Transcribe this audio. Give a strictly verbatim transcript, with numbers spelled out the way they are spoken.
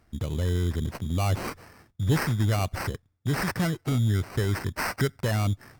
delays and it's lush. This is the opposite. This is kind of in your face. It's stripped down.